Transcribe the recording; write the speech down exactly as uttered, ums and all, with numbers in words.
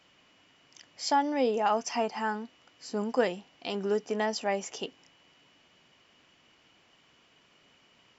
Shan Rui Yao Cai Tang Soon Kuih and Glutinous Rice Cake